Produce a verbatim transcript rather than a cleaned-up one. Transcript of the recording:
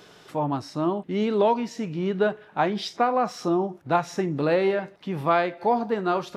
formação e logo em seguida a instalação da Assembleia que vai coordenar os